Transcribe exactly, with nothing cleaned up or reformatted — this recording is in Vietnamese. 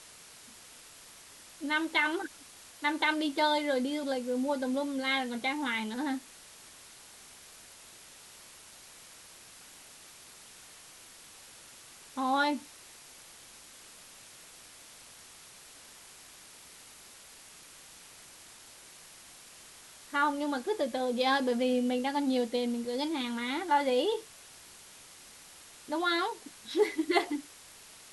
Năm trăm, năm trăm đi chơi rồi đi du lịch rồi mua tùm lum la rồi còn Trang Hoài nữa ha. Thôi không, nhưng mà cứ từ từ chị ơi, bởi vì mình đang còn nhiều tiền mình gửi ngân hàng mà lo gì, đúng không?